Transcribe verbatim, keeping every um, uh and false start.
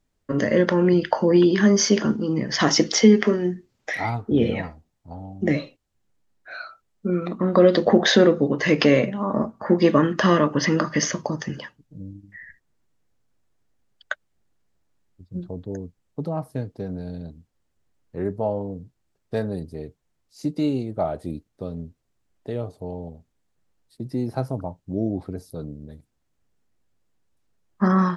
근데 앨범이 거의 한 시간이네요. 사십칠 아, 분이에요. 그래요? 어, 네. 음, 안 그래도 곡수를 보고 되게, 아, 곡이 많다라고 생각했었거든요. 음, 그래서 음, 저도 초등학생 때는 앨범, 때는 이제 씨디가 아직 있던 때여서 씨디 사서 막 모으고 그랬었는데, 아,